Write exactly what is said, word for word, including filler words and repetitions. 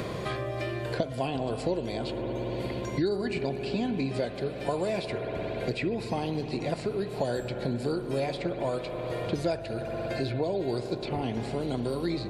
cut vinyl or photomask, your original can be vector or raster, but you will find that the effort required to convert raster art to vector is well worth the time for a number of reasons.